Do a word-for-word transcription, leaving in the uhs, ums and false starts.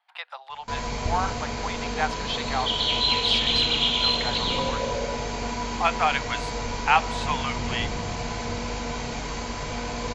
get a little bit more? Like, what do you think that's going to shake out in game six with those guys on the court? I thought it was absolutely